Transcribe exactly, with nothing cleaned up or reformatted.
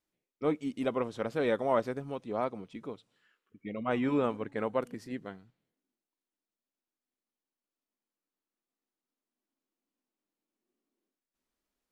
No, y, y la profesora se veía como a veces desmotivada, como chicos, ¿por qué no me ayudan? ¿Por qué no participan?